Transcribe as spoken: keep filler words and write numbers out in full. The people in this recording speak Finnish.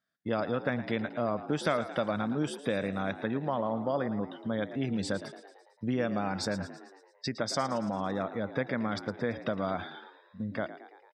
ja jotenkin uh, pysäyttävänä mysteerinä, että Jumala on valinnut meidät ihmiset viemään sen, sitä sanomaa ja, ja tekemään sitä tehtävää, minkä